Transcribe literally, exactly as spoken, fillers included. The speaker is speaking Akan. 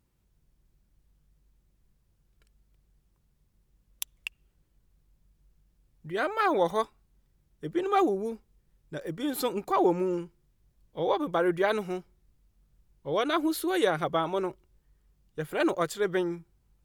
Dua mman wɔ hɔ. Ebinom awuwu, na ebi nso nkwa wɔ mu. Ɔwɔ bebaredua no ho. Ɔwɔ n'ahosuo yɛ ahabammono. Yɛfrɛ no ɔkyereben.